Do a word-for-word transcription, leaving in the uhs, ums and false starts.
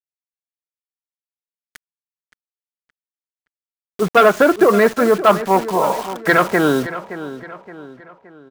Pues para serte honesto, yo tampoco creo que el...